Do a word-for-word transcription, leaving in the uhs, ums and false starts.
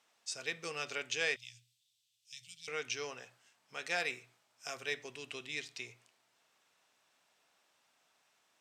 Sarebbe una tragedia. Hai proprio ragione. Magari avrei potuto dirti